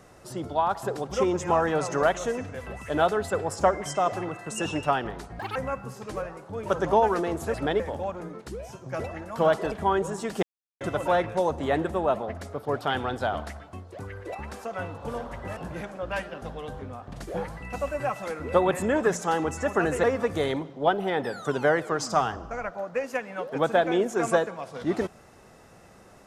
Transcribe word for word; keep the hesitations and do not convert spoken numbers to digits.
See blocks that will change Mario's direction, and others that will start and stop him with precision timing. But the goal remains simple. Collect as coins as you can to the flagpole at the end of the level before time runs out. But what's new this time, what's different, is play the game one-handed for the very first time. And what that means is that you can